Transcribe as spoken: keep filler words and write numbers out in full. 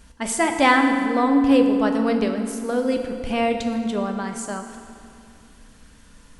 I sat down at the long table by the window and slowly prepared to enjoy myself.